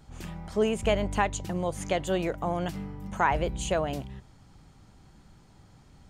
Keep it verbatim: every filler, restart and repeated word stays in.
Please get in touch and we'll schedule your own private showing.